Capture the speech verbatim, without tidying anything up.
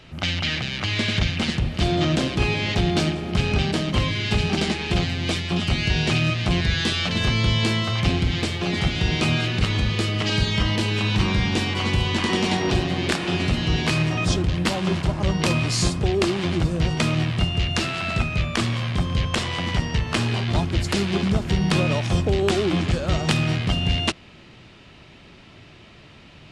Nothing but a hole, yeah.